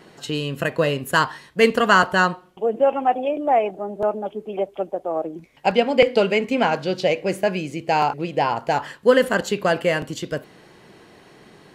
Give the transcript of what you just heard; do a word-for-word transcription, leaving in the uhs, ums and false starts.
in frequenza. Ben trovata. Buongiorno Mariella e buongiorno a tutti gli ascoltatori. Abbiamo detto il venti maggio c'è questa visita guidata, vuole farci qualche anticipazione?